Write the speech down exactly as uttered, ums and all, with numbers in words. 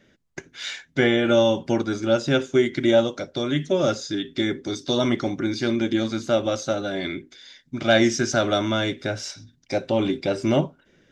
Pero por desgracia fui criado católico, así que pues toda mi comprensión de Dios está basada en raíces abramaicas católicas, ¿no?